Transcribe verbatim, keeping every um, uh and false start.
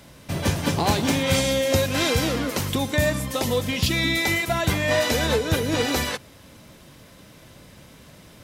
Ayer tu gesta mo diceva